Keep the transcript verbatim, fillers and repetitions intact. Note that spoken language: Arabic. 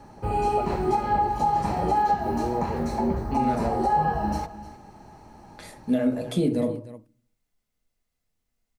نعم أكيد رب